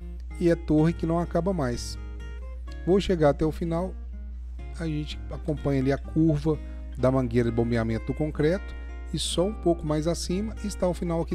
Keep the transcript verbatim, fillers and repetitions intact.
e é torre que não acaba mais. Vou chegar até o final, a gente acompanha ali a curva da mangueira de bombeamento do concreto, e só um pouco mais acima está o final aqui